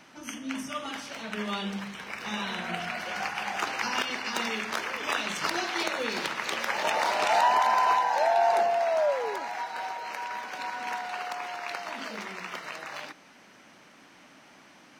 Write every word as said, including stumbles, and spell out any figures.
This means so much to everyone. Um, I, I, yes, how lucky are we?